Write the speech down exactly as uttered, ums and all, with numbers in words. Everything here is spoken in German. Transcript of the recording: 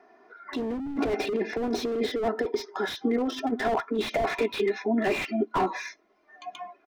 Die Nummer der Telefonseelsorge ist kostenlos und taucht nicht auf der Telefonrechnung auf.